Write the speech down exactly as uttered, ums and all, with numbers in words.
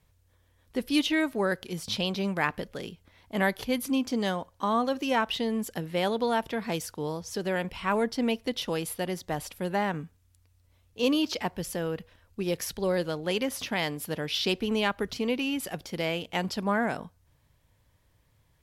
The future of work is changing rapidly, and our kids need to know all of the options available after high school so they're empowered to make the choice that is best for them. In each episode, we explore the latest trends that are shaping the opportunities of today and tomorrow.